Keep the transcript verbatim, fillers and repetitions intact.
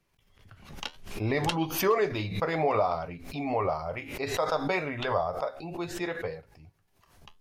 L'evoluzione dei premolari in molari è stata ben rilevata in questi reperti.